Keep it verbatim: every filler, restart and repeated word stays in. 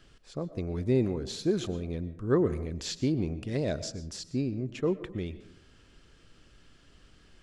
Something within was sizzling and brewing, and steaming gas and steam choked me.